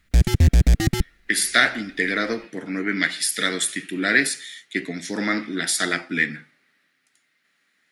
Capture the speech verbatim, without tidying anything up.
Está integrado por nueve magistrados titulares que conforman la Sala Plena.